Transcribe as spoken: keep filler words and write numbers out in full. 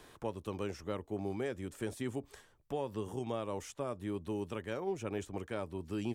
Pode também jogar como médio defensivo. Pode rumar ao Estádio do Dragão, já neste mercado de